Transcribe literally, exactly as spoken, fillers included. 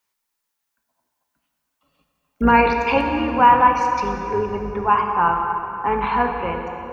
Mae'r teulu welais ti flwyddyn diwethaf yn hyfryd.